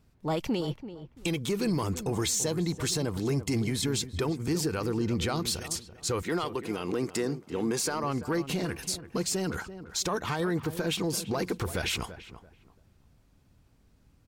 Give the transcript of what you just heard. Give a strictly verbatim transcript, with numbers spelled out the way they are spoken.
Like me. In a given month, over seventy percent of LinkedIn users don't visit other leading job sites. So if you're not looking on LinkedIn, you'll miss out on great candidates like Sandra. Start hiring professionals like a professional.